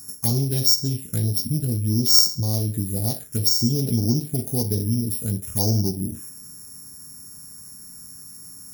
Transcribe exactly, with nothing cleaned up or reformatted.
anlässlich eines Interviews mal gesagt, das Singen im Rundfunkchor Berlin ist ein Traumberuf.